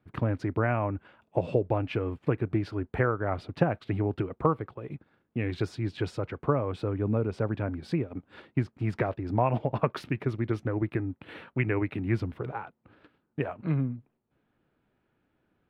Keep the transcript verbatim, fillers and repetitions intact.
Clancy Brown a whole bunch of like basically paragraphs of text, and he will do it perfectly. You know, he's just he's just such a pro. So you'll notice every time you see him, he's he's got these monologues because we just know we can we know we can use them for that. Yeah. Mm-hmm.